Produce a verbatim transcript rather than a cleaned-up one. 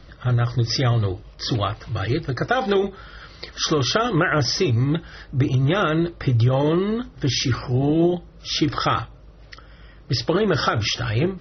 אנחנו ציירנו צורת בית, וכתבנו שלושה מעשים בעניין פדיון ושחרור שפחה. מספרים אחד ושתיים,